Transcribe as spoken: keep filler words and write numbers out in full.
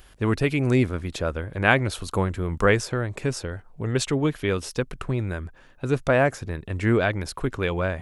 They were taking leave of each other, and Agnes was going to embrace her and kiss her, when Mister Wickfield stepped between them, as if by accident, and drew Agnes quickly away.